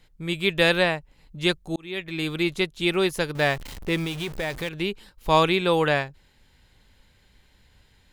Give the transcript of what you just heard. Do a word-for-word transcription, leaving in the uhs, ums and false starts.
मिगी डर ऐ जे courier delivery च चिर होई सकदा ऐ, ते मिगी पैकट दी फौरी लोड़ ऐ।